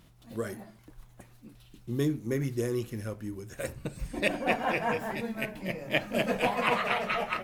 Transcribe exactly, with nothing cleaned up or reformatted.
Right. Maybe, maybe Danny can help you with that. I can.